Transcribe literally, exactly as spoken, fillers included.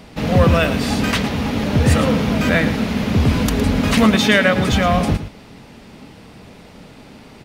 more or less. So, hey, just wanted to share that with y'all.